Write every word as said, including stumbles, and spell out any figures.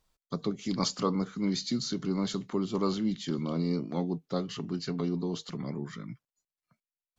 Потоки иностранных инвестиций приносят пользу развитию, но они могут также быть обоюдоострым оружием.